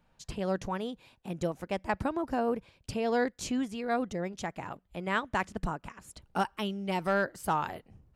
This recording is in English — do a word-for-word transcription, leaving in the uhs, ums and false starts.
Taylor twenty, and don't forget that promo code Taylor twenty during checkout. And now back to the podcast. Uh, I never saw it.